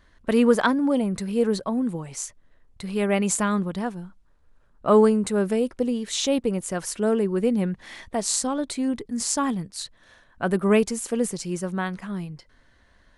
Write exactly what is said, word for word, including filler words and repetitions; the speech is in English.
but he was unwilling to hear his own voice, to hear any sound whatever, owing to a vague belief shaping itself slowly within him that solitude and silence are the greatest felicities of mankind.